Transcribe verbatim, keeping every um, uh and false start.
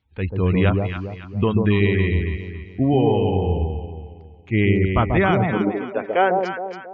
esta historia, donde hubo que patear por distintas canchas